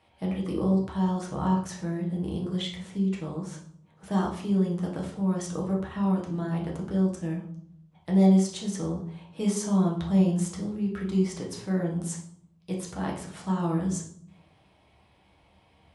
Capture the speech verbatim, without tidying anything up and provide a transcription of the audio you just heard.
enter the old piles of Oxford and the English cathedrals, without feeling that the forest overpowered the mind of the builder, and then his chisel, his saw and plane still reproduced its ferns, its spikes of flowers.